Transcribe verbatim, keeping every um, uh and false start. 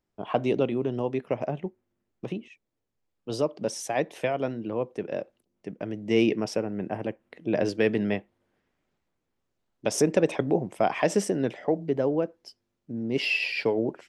حد يقدر يقول ان هو بيكره اهله؟ مفيش. بالظبط. بس ساعات فعلا اللي هو بتبقى تبقى متضايق مثلا من اهلك لاسباب ما، بس انت بتحبهم، فحاسس ان الحب دوت مش شعور،